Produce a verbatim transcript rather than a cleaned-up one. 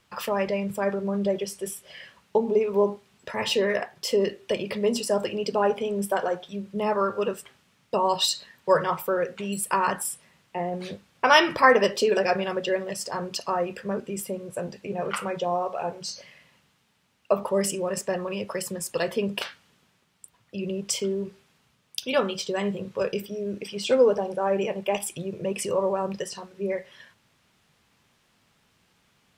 Friday and Cyber Monday, just this unbelievable pressure to that you convince yourself that you need to buy things that like you never would have bought were it not for these ads. Um, and I'm part of it too. Like, I mean, I'm a journalist and I promote these things, and you know, it's my job. And of course, you want to spend money at Christmas, but I think you need to. You don't need to do anything, but if you if you struggle with anxiety and it gets you makes you overwhelmed this time of year,